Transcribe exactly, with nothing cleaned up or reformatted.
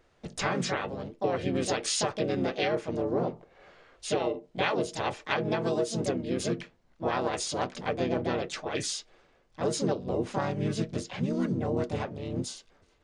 time traveling, or he was like sucking in the air from the room. So that was tough. I've never listened to music while I slept. I think I've done it twice. I listen to lo-fi music. Does anyone know what that means?